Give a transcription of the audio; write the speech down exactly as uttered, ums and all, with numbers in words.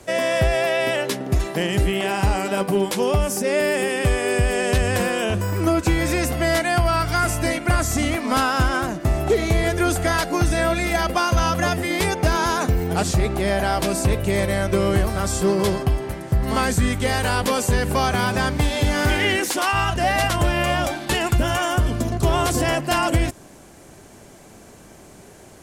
enviada por você. No desespero eu arrastei pra cima, e entre os cacos eu li a palavra vida. Achei que era você querendo eu na sua, mas vi que era você fora da minha. E só deu eu tentando consertar o